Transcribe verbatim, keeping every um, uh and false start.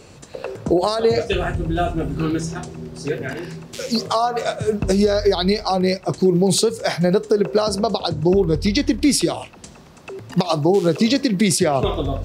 واني يصير واحد من بلادنا بدون مسحه يصير يعني انا هي يعني انا اكون منصف، احنا نعطي البلازما بعد ظهور نتيجه البي سي ار، بعد ظهور نتيجه البي سي ار.